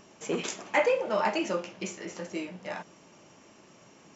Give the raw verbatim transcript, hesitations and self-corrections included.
I think no I think it's okay it's it's the same ya